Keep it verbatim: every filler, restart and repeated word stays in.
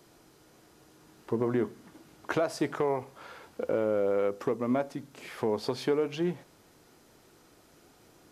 probably a classical uh, problematic for sociology.